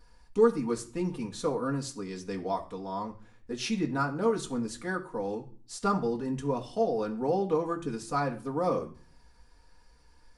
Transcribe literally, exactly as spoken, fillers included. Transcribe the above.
Dorothy was thinking so earnestly as they walked along that she did not notice when the Scarecrow stumbled into a hole and rolled over to the side of the road.